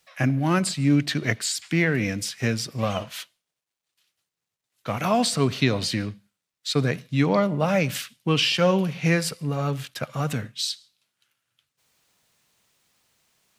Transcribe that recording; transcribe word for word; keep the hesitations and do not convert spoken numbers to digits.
and wants you to experience his love. God also heals you so that your life will show his love to others.